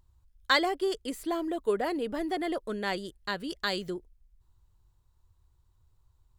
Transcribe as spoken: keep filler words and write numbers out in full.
అలాగే ఇస్లాంలో కూడా నిబంధనలు ఉన్నాయి అవి ఐదు.